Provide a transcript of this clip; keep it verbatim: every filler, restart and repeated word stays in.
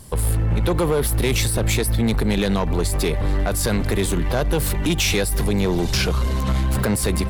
Итоговая встреча с общественниками Ленобласти, оценка результатов и чествование лучших. В конце декабря